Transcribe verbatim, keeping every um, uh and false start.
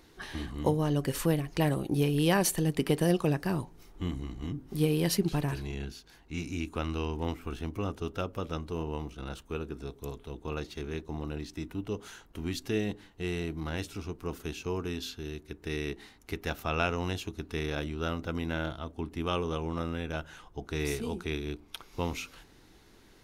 uh-huh. o a lo que fuera. Claro, llegué hasta la etiqueta del Colacao. Uh-huh. Llegué sin parar. Tenías, y, y cuando, vamos, por ejemplo, en tu etapa, tanto vamos en la escuela que te tocó, tocó la H B como en el instituto, ¿tuviste eh, maestros o profesores eh, que te que te afalaron eso, que te ayudaron también a, a cultivarlo de alguna manera, o que, sí. o que vamos,